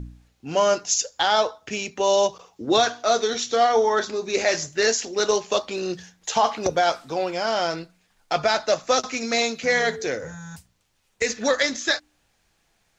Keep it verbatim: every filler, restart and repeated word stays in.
months out, people. What other Star Wars movie has this little fucking talking about going on about the fucking main character? It's we're in se-